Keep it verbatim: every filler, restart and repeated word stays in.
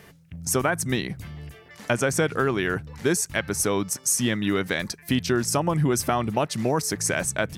So that's me. As I said earlier, this episode's C M U event features someone who has found much more success at the